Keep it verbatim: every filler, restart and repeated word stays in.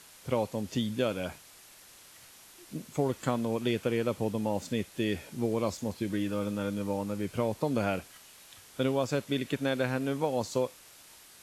pratade om tidigare. Folk kan nog leta reda på de avsnitt i våras, måste ju bli då, när det nu var när vi pratade om det här. Men oavsett vilket när det här nu var, så